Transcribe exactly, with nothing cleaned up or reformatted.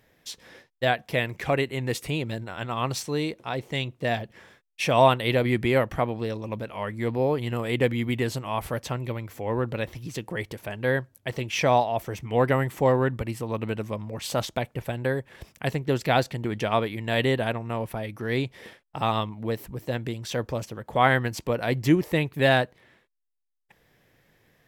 that can cut it in this team. And and honestly, I think that Shaw and A W B are probably a little bit arguable. You know, A W B doesn't offer a ton going forward, but I think he's a great defender. I think Shaw offers more going forward, but he's a little bit of a more suspect defender. I think those guys can do a job at United. I don't know if I agree um, with, with them being surplus to requirements, but I do think that